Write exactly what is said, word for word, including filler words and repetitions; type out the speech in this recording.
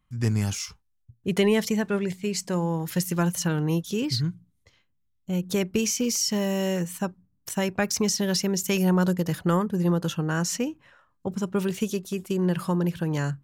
την ταινία σου? Η ταινία αυτή θα προβληθεί στο Φεστιβάλ Θεσσαλονίκης mm-hmm. ε, και επίσης ε, θα, θα υπάρξει μια συνεργασία με τη Στέγη Γραμμάτων και Τεχνών του Ιδρύματος Ωνάση, όπου θα προβληθεί και εκεί την ερχόμενη χρονιά.